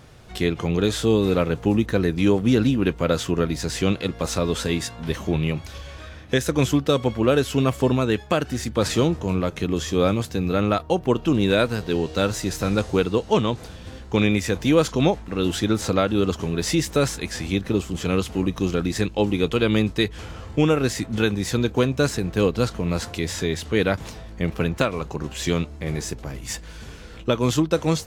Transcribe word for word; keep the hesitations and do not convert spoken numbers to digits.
que el Congreso de la República le dio vía libre para su realización el pasado seis de junio. Esta consulta popular es una forma de participación con la que los ciudadanos tendrán la oportunidad de votar si están de acuerdo o no con iniciativas como reducir el salario de los congresistas, exigir que los funcionarios públicos realicen obligatoriamente una rendición de cuentas, entre otras con las que se espera enfrentar la corrupción en ese país. La consulta consta